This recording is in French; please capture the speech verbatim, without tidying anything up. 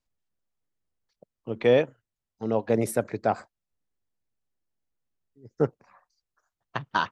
Ok, on organise ça plus tard.